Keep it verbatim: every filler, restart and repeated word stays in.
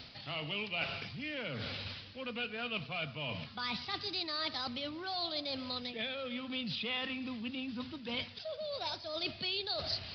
How will that? Here. What about the other five bob? By Saturday night, I'll be rolling in money. Oh, you mean sharing the winnings of the bet? Oh, that's only peanuts.